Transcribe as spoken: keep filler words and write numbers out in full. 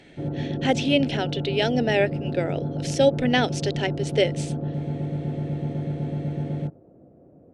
Had he encountered a young American girl of so pronounced a type as this?